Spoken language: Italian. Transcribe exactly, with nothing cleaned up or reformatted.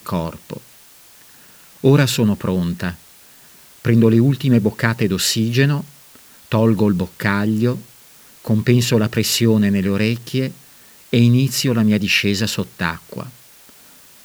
corpo. Ora sono pronta. Prendo le ultime boccate d'ossigeno, tolgo il boccaglio, compenso la pressione nelle orecchie e inizio la mia discesa sott'acqua.